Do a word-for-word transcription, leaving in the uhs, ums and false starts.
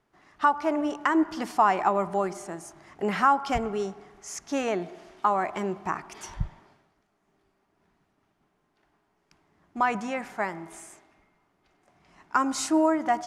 How can we amplify our voices? And how can we scale our impact? My dear friends, I'm sure that